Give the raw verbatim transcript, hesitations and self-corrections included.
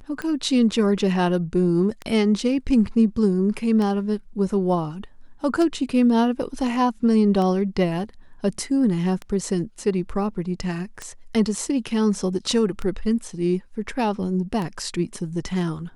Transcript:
Okochee in Georgia had a boom, and J. Pinckney Bloom came out of it with a wad. Okochee came out of it with a half-million dollar debt, a two point five percent city property tax, and a city council that showed a propensity for travel in the back streets of the town.